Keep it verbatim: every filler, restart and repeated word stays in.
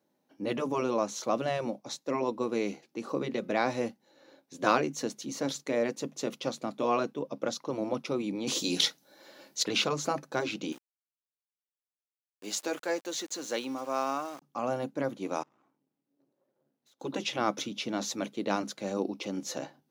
nedovolila slavnému astrologovi Tychovi de Brahe vzdálit se z císařské recepce včas na toaletu a praskl mu močový měchýř, slyšel snad každý. Historka je to sice zajímavá, ale nepravdivá. Skutečná příčina smrti dánského učence